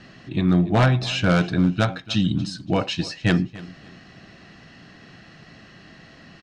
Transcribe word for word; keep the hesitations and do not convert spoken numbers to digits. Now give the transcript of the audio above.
in a white shirt and black jeans watches him.